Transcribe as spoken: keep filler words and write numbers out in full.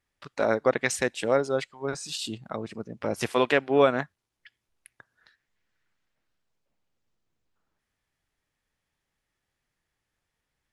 Puta, agora que é sete horas, eu acho que eu vou assistir a última temporada. Você falou que é boa, né?